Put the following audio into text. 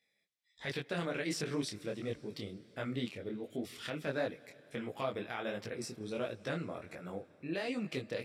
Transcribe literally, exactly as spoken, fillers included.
حيث اتهم الرئيس الروسي فلاديمير بوتين أمريكا بالوقوف خلف ذلك. في المقابل أعلنت رئيسة وزراء الدنمارك أنه لا يمكن تأكيد